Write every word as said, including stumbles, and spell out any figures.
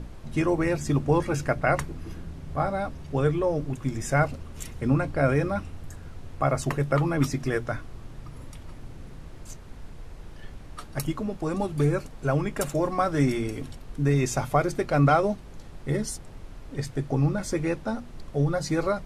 quiero ver si lo puedo rescatar para poderlo utilizar en una cadena para sujetar una bicicleta. Aquí, como podemos ver, la única forma de, de zafar este candado es este, con una cegueta o una sierra